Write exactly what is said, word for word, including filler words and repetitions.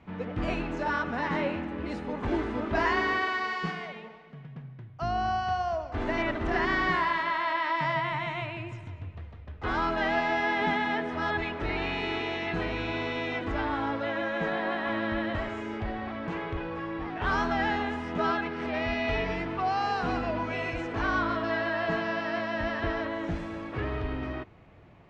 De eenzaamheid is voorgoed voorbij. Oh, derde tijd. Alles wat ik wil is alles. Alles wat ik geef, oh, is alles.